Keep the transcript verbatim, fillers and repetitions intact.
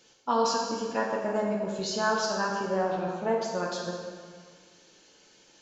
El certificat acadèmic oficial serà fidel reflex de l'experiència.